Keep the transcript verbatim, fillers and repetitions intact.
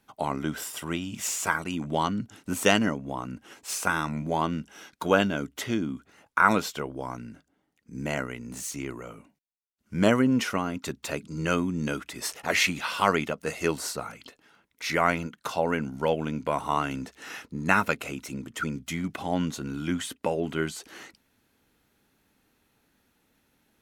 Arlu three, Sally one, Zener one, Sam one, Gweno two, Alistair one, Merrin zero. Merrin tried to take no notice as she hurried up the hillside, giant Corrin rolling behind, navigating between dew ponds and loose boulders,